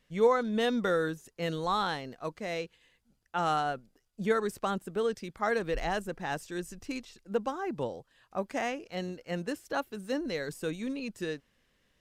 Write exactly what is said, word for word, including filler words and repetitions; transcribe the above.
your members in line, okay? Uh, your responsibility, part of it as a pastor, is to teach the Bible, okay? And and this stuff is in there, so you need to